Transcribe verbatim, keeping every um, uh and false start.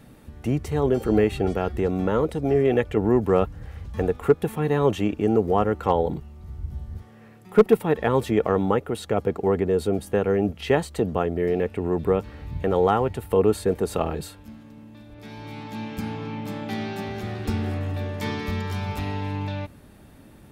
Detailed information about the amount of Myrionecta rubra and the cryptophyte algae in the water column. Cryptophyte algae are microscopic organisms that are ingested by Myrionecta rubra and allow it to photosynthesize.